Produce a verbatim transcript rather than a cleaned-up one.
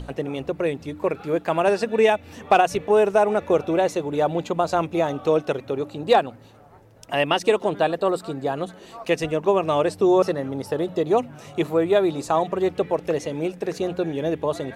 mantenimiento preventivo y correctivo de cámaras de seguridad para así poder dar una cobertura de seguridad mucho más amplia en todo el territorio quindiano. Además, quiero contarle a todos los quindianos que el señor gobernador estuvo en el Ministerio del Interior y fue viabilizado un proyecto por trece mil trescientos millones de pesos en